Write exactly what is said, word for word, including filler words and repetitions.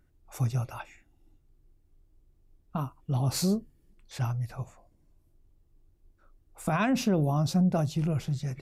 佛教大学，啊，老师是阿弥陀佛。凡是往生到极乐世界的，